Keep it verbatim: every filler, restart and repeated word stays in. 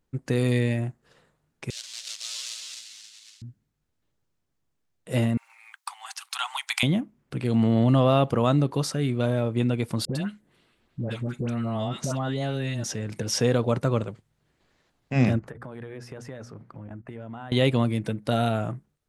Te- en como estructura muy pequeña, porque como uno va probando cosas y va viendo que ¿Sí? funcionan, De después repente uno no avanza más allá de, no sé, el tercero o cuarto acorde. Que Mm, antes como creo que sí hacía eso, como que antes iba más allá y como que intentaba